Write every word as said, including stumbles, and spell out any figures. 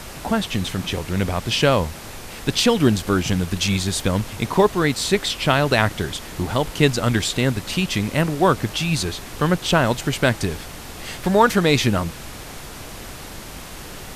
questions from children about the show. The children's version of the Jesus film incorporates six child actors who help kids understand the teaching and work of Jesus from a child's perspective. For more information on